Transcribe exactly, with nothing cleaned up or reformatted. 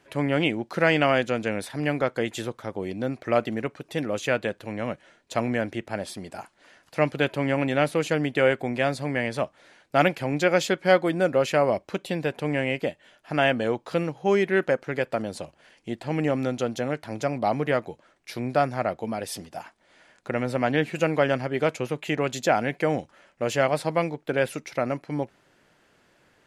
대통령이 우크라이나와의 전쟁을 삼 년 가까이 지속하고 있는 블라디미르 푸틴 러시아 대통령을 정면 비판했습니다. 트럼프 대통령은 이날 소셜미디어에 공개한 성명에서 나는 경제가 실패하고 있는 러시아와 푸틴 대통령에게 하나의 매우 큰 호의를 베풀겠다면서 이 터무니없는 전쟁을 당장 마무리하고 중단하라고 말했습니다. 그러면서 만일 휴전 관련 합의가 조속히 이루어지지 않을 경우 러시아가 서방국들에 수출하는 품목